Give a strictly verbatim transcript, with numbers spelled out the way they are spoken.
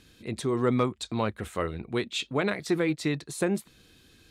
into a remote microphone, which, when activated, sends